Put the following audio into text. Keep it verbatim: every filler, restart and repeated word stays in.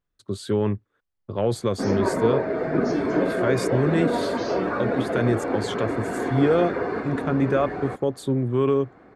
Diskussion rauslassen müsste. Ich weiß nur nicht, ob ich dann jetzt aus Staffel vier 'n Kandidat bevorzugen würde